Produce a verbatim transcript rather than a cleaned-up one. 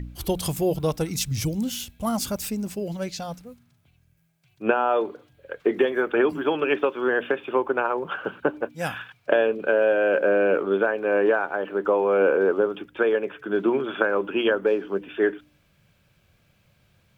Tot gevolg dat er iets bijzonders plaats gaat vinden volgende week zaterdag? Nou, ik denk dat het heel bijzonder is dat we weer een festival kunnen houden. Ja. En uh, uh, we zijn uh, ja, eigenlijk al... Uh, we hebben natuurlijk twee jaar niks kunnen doen. Dus we zijn al drie jaar bezig met die veertig